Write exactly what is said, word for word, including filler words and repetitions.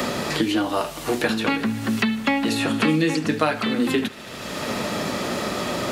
qui viendra vous perturber. Et surtout, n'hésitez pas à communiquer tout.